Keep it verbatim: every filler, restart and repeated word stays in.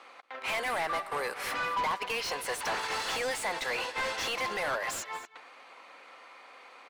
Panoramic roof, navigation system, keyless entry, heated mirrors.